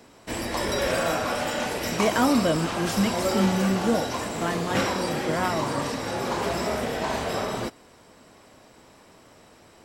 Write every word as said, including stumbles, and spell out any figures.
The album was mixed in New York by Michael Brauer.